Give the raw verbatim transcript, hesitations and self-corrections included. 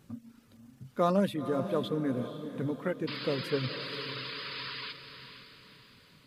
ကာလရှည်ကြာပျောက်ဆုံးနေတဲ့ democratic culture